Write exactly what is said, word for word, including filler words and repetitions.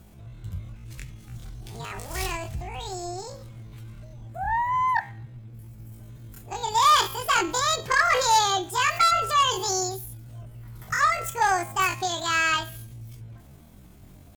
Got one oh three. Woo! Look at this. This is a big pull here. Jumbo jerseys. Old school stuff here, guys.